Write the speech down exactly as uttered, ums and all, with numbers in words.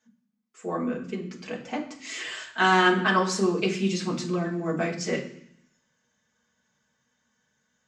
form of vintertrötthet. Um, and also, if you just want to learn more about it,